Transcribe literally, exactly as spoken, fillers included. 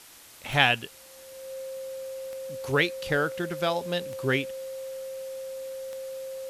had great character development, great